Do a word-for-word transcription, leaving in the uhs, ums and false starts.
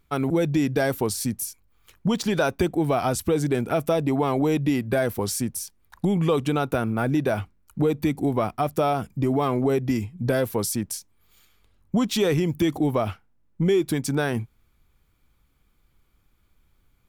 and wey dey die for seat? Which leader take over as president after the one wey dey die for seat? Goodluck Jonathan na leader wey take over after the one wey dey die for seat. Which year him take over? May twenty-ninth,